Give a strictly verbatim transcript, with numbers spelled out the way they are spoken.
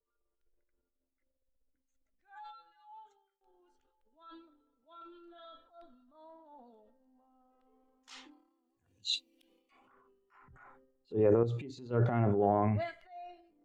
Girl knows one wonderful moment. So yeah, those pieces are kind of long.